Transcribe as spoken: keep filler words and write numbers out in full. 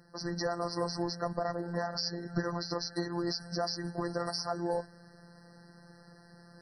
Los villanos los buscan para vengarse, pero nuestros héroes ya se encuentran a salvo.